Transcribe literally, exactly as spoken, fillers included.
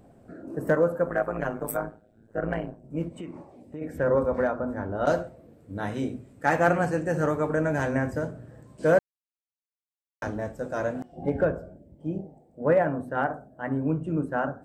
तर सर्वच कपडे आपण घालतो का? तर नाही, निश्चित ते सर्व कपडे आपण घालत नाही. काय कारण असेल ते सर्व कपडे न घालण्याचं? तर घालण्याचं कारण एकच की वयानुसार आणि उंचीनुसार